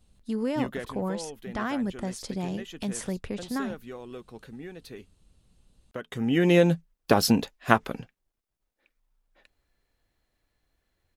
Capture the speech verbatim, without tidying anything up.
You will, you of course, dine with us today and sleep here tonight. And serve your local community. But communion doesn't happen.